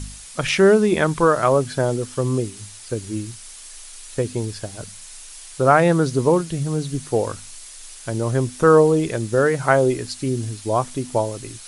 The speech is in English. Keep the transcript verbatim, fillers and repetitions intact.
"Assure the Emperor Alexander from me," said he, taking his hat, "that I am as devoted to him as before. I know him thoroughly, and very highly esteem his lofty qualities.